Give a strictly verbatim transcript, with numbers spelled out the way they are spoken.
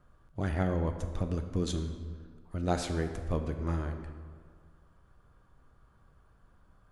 Why harrow up the public bosom, or lacerate the public mind?